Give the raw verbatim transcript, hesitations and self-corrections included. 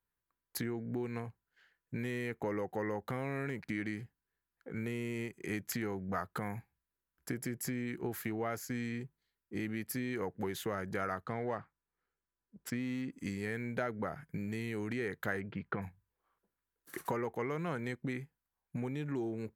tí ó gbóná ní kọ̀lọ̀kọ̀lọ̀ kan rìn kiri ní etí ọgbà kan títí tí ó fi wá sí ibi tí ọ̀pọ̀ èso àjàrà kan wà tí ìyẹn ń dàgbà ní orí ẹ̀ka igi kan. Kọ̀lọ̀kọ̀lọ̀ náà ní pé mo nílò ohun